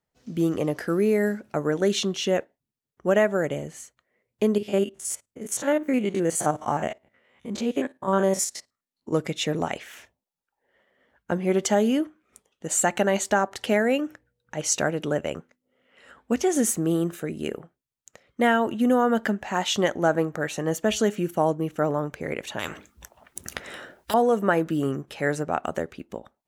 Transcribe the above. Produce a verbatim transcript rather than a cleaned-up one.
being in a career, a relationship, whatever it is, indicates it's time for you to do a self-audit and take an honest look at your life. I'm here to tell you, the second I stopped caring, I started living. What does this mean for you? Now, you know I'm a compassionate, loving person, especially if you followed me for a long period of time. All of my being cares about other people.